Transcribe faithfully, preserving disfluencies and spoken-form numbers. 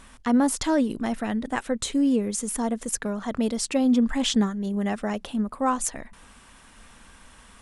I must tell you, my friend, that for two years the sight of this girl had made a strange impression on me whenever I came across her.